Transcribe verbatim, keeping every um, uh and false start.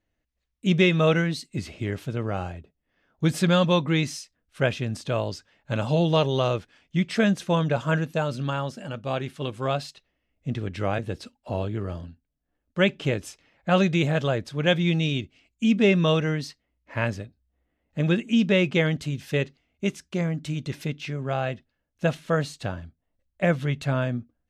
eBay Motors is here for the ride. With some elbow grease, fresh installs, and a whole lot of love, you transformed one hundred thousand miles and a body full of rust into a drive that's all your own. Brake kits, L E D headlights, whatever you need, eBay Motors has it. And with eBay Guaranteed Fit, it's guaranteed to fit your ride the first time, every time,